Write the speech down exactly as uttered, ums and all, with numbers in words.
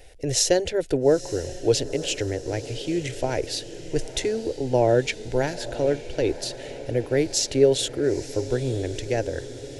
In the center of the workroom was an instrument like a huge vise, with two large brass-colored plates and a great steel screw for bringing them together.